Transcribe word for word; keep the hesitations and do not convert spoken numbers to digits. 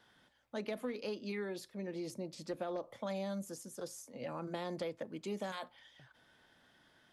Like every eight years, communities need to develop plans. This is a, you know, a mandate that we do that.